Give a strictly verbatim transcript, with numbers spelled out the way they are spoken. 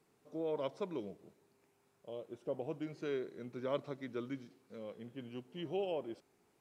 को और आप सब लोगों को इसका बहुत दिन से इंतज़ार था कि जल्दी इनकी नियुक्ति हो और इस